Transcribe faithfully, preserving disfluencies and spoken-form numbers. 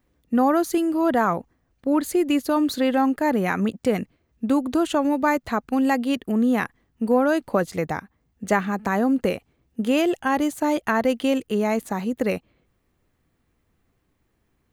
ᱱᱚᱨᱚᱥᱤᱝᱦᱚ ᱨᱟᱣ ᱯᱩᱲᱥᱤ ᱫᱤᱥᱚᱢ ᱥᱨᱤᱞᱚᱝᱠᱟ ᱨᱮᱭᱟᱜ ᱢᱤᱫᱴᱟᱝ ᱫᱩᱜᱽᱫᱷᱚ ᱥᱚᱢᱚᱵᱟᱭ ᱛᱷᱟᱯᱚᱱ ᱞᱟᱹᱜᱤᱫ ᱩᱱᱤᱭᱟᱜ ᱜᱚᱲᱚᱭ ᱠᱷᱚᱡ ᱞᱮᱫᱟ, ᱡᱟᱦᱟᱸ ᱛᱟᱭᱚᱢᱛᱮ ᱜᱮᱞ ᱟᱨᱮ ᱥᱟᱭ ᱟᱨᱮ ᱜᱮᱞ ᱮᱭᱟᱭ ᱥᱟᱹᱦᱤᱛ ᱨᱮ